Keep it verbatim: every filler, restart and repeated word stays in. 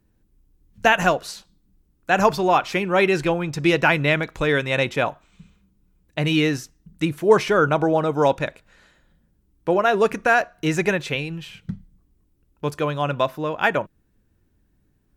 That helps. That helps a lot. Shane Wright is going to be a dynamic player in the N H L. And he is the for sure number one overall pick. But when I look at that, is it going to change what's going on in Buffalo? I don't.